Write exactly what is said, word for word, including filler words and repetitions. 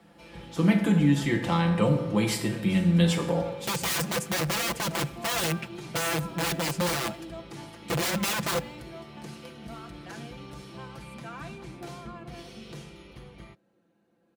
So make good use of your time. Don't waste it being miserable.